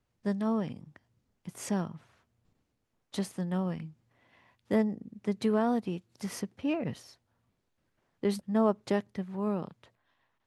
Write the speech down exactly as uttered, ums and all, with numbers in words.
the knowing itself, just the knowing, then the duality disappears. There's no objective world.